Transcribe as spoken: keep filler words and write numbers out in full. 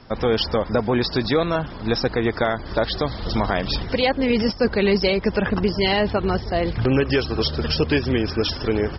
На тое, што даволі студзёна для сакавіка, так што змагаемся. Приятно видеть столько людей, которых объединяет одна цель. Надежда, что что-то изменится в нашей стране.